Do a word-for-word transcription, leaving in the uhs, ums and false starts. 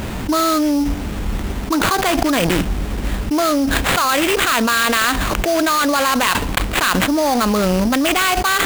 มึงมึงเข้าใจกูหน่อยดิมึงสอนที่ที่ผ่านมานะกูนอนวันละแบบสามชั่วโมงอะมึงมันไม่ได้ปะ